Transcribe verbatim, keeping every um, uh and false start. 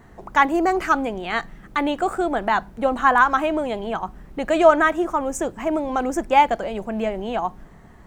การที่แม่งทำอย่างเงี้ยอันนี้ก็คือเหมือนแบบโยนภาระมาให้มึงอย่างนี้หรอหรือก็โยนหน้าที่ความรู้สึกให้มึงมารู้สึกแย่กับตัวเองอยู่คนเดียวอย่างนี้หรอ